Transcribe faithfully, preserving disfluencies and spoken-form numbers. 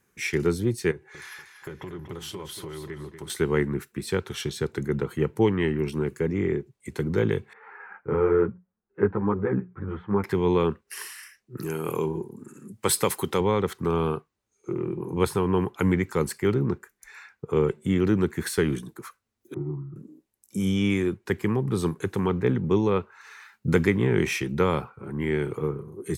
развития, которое прошло в свое время после войны в пятидесятых-шестидесятых годах, Япония, Южная Корея и так далее, эта модель предусматривала поставку товаров на в основном американский рынок и рынок их союзников. И таким образом эта модель была догоняющей. Да, они,